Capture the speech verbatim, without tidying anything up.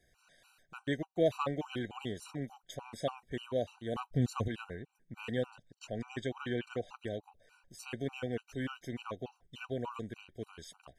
미국과 한국, 일본이 삼국 정상회의와 연합군사훈련을 매년 정기적으로 열기로 합의하고 세부 내용을 조율 중이라고 일본 언론들이 보도했습니다.